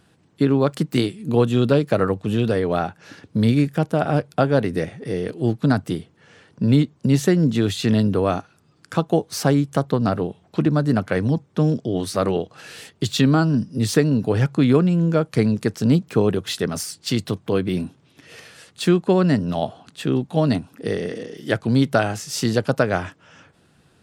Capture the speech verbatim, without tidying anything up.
いるわきてごじゅう代からろくじゅう代は右肩上がりで、えー、多くなってにせんじゅうななねん度は過去最多となるクリマディナ会もっとん多さるいちまんにせんごひゃくよにんが献血に協力しています。チートットイビン中高年の中高年、えー、薬味たしじゃ方が